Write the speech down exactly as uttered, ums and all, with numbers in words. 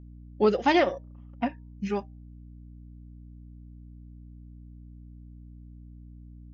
我我发现，哎，你说。